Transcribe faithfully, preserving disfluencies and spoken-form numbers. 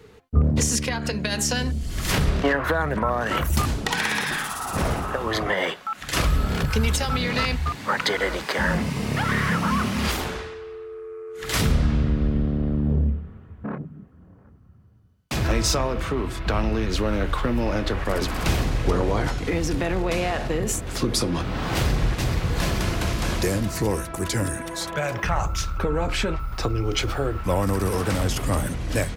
This is Captain Benson. You found a body. That was me. Can you tell me your name? I did it again. I need solid proof. Donnelly is running a criminal enterprise. Wear wire? There's a better way at this. Flip someone. Dan Florek returns. Bad cops. Corruption. Tell me what you've heard. Law and Order Organized Crime. Next.